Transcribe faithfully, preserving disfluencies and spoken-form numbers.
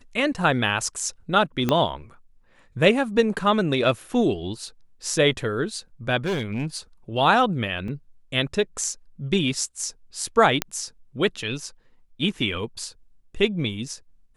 anti-masks not be long. They have been commonly of fools, satyrs, baboons, wild men, antics, beasts, sprites, witches, Ethiops, pygmies,